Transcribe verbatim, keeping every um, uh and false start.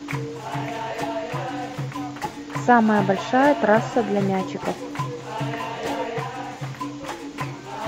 Самая большая трасса для мячиков.